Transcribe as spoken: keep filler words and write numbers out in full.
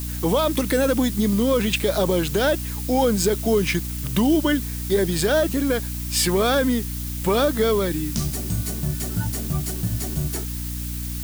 Вам только надо будет немножечко обождать, он закончит дубль и обязательно с вами поговорит.